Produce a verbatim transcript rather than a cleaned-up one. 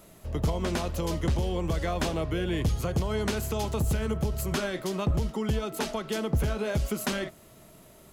bekommen hatte und geboren war Governor Billy. Seit neuem lässt er auch das Zähneputzen weg und hat Mundgulli, als ob er gerne Pferdeäpfel snackt.